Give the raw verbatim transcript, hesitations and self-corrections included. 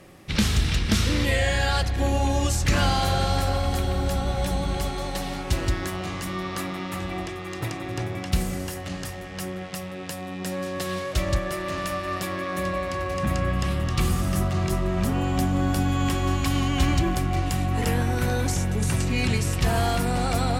Nie odpuszczam. Распустили стан.